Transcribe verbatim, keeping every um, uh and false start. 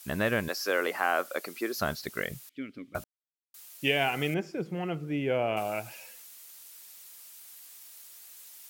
and they don't necessarily have a computer science degree. Do you want to talk about that? Yeah, I mean, this is one of the uh,